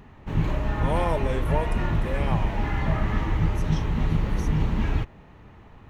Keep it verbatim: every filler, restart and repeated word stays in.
اه لايفات وبتاع.